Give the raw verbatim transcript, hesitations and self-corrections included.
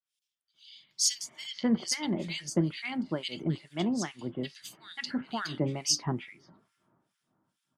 Since then, it has been translated into many languages and performed in many countries.